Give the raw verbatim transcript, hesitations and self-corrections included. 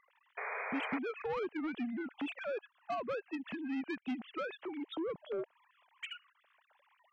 Ich bin erfreut über die Möglichkeit, arbeitsintensive Dienstleistungen zu erproben.